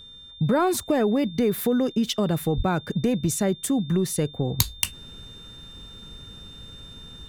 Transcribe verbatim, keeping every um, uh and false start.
Brown square wey dey follow each other for back dey beside two blue circle.